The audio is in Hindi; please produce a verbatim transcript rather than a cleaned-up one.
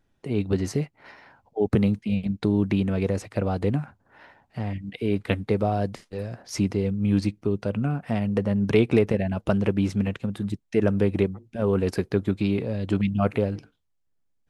तो एक बजे से ओपनिंग थीम तो डीन वगैरह से करवा देना। एंड एक घंटे बाद अ, सीधे म्यूजिक पे उतरना, एंड देन ब्रेक लेते रहना पंद्रह बीस मिनट के, मतलब जितने लंबे ग्रेप वो ले सकते हो, क्योंकि अ, जुबिन नौटियाल।